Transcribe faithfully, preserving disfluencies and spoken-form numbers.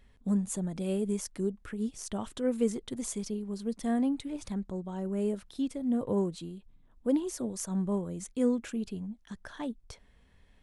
One summer day this good priest, after a visit to the city, was returning to his temple by way of Kita no Oji, when he saw some boys ill-treating a kite.